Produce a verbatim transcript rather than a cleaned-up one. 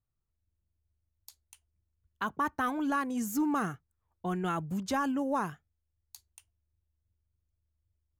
Àpáta ńlá ní Zuma, ọ̀nà Àbújá ló wà.